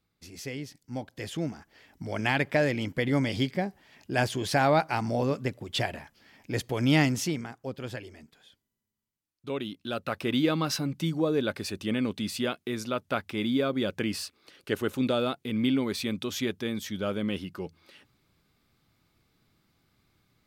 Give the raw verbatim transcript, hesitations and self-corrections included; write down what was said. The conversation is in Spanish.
dieciséis, Moctezuma, monarca del Imperio Mexica, las usaba a modo de cuchara. Les ponía encima otros alimentos. Dori, la taquería más antigua de la que se tiene noticia es la Taquería Beatriz, que fue fundada en mil novecientos siete en Ciudad de México.